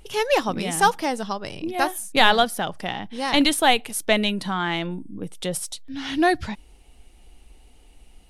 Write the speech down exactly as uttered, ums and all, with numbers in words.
It can be a hobby. Yeah. Self-care is a hobby. Yeah. That's yeah, I love self-care. Yeah. And just like spending time with just no, no pressure.